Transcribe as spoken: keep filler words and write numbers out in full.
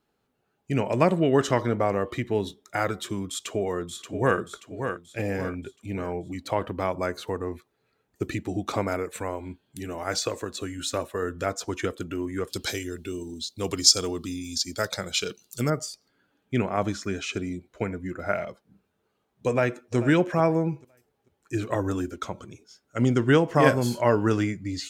you know, a lot of what we're talking about are people's attitudes towards work, work. And, you know, we talked about like sort of the people who come at it from, you know, I suffered, so you suffered. That's what you have to do. You have to pay your dues. Nobody said it would be easy, that kind of shit. And that's, you know, obviously a shitty point of view to have. But like the real problem is are really the companies. I mean, the real problem yes. are really these